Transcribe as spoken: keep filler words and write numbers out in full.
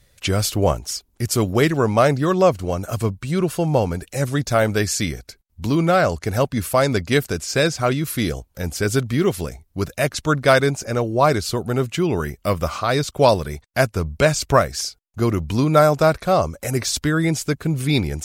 Just once. It's a way to remind your loved one of a beautiful moment every time they see it. Blue Nile can help you find the gift that says how you feel and says it beautifully, with expert guidance and a wide assortment of jewelry of the highest quality at the best price. Go to Blue Nile dot com and experience the convenience